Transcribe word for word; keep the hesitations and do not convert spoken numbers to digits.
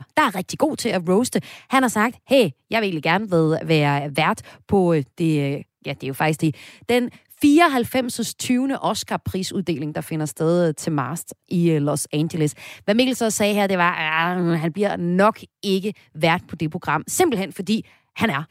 der er rigtig god til at roaste. Han har sagt, hey, jeg vil egentlig gerne være vært på det, ja, det er jo faktisk det, den fireoghalvfems tyvende Oscar-prisuddeling, der finder sted til marts i Los Angeles. Hvad Mikkel så sagde her, det var, at han bliver nok ikke vært på det program. Simpelthen fordi han er